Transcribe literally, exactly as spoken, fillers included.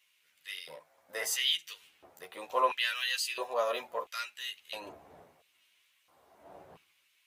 de, de ese hito, de que un colombiano haya sido un jugador importante en